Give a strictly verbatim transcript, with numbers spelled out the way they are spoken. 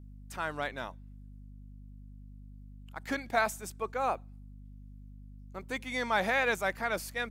time right now. I couldn't pass this book up. I'm thinking in my head as I kind of skim